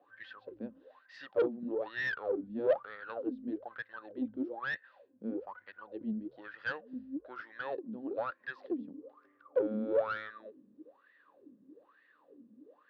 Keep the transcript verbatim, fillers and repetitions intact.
puisse se faire. Si pas, vous me l'envoyez euh, via euh, l'adresse mail complètement débile que je vous mets, euh, enfin complètement débile mais qui est vrai, que je vous mets dans la description. Euh,